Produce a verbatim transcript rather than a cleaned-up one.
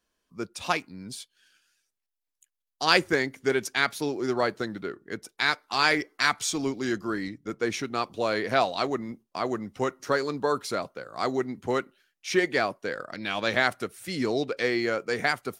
the Titans, I think that it's absolutely the right thing to do. It's at, I absolutely agree that they should not play. Hell, I wouldn't I wouldn't put Treylon Burks out there. I wouldn't put Chig out there. And now they have to field a uh, they have to